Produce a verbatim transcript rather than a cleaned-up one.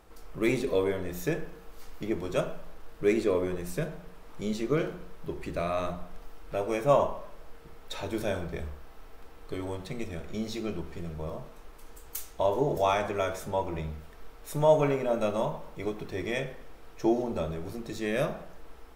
raise awareness, 이게 뭐죠? raise awareness, 인식을 높이다 라고 해서 자주 사용돼요. 그러니까 요건 챙기세요. 인식을 높이는 거요. of wildlife smuggling. 스머글링이라는 단어, 이것도 되게 좋은 단어예요. 무슨 뜻이에요?